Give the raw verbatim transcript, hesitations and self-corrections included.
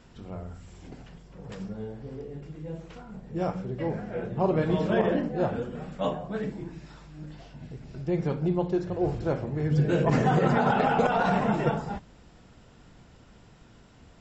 te vragen. Een uh, hele intelligente vraag. Ja, vind ik ook. Hadden wij niet verwacht. Ja. Oh, nee. Ik denk dat niemand dit kan overtreffen. Wie heeft het